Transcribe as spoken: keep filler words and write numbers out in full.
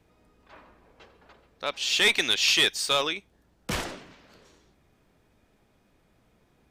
Stop shaking the shit, Sully.